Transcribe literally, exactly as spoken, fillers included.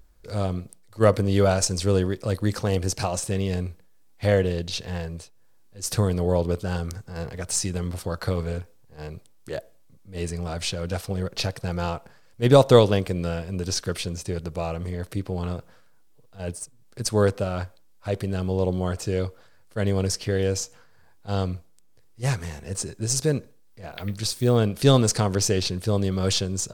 um, grew up in the U S and has really re- like reclaimed his Palestinian heritage and is touring the world with them. And I got to see them before COVID, and yeah, amazing live show. Definitely check them out. Maybe I'll throw a link in the in the descriptions too at the bottom here if people want to. Uh, it's it's worth uh, hyping them a little more too for anyone who's curious. Um, yeah, man, it's this has been. Yeah, I'm just feeling feeling this conversation, feeling the emotions.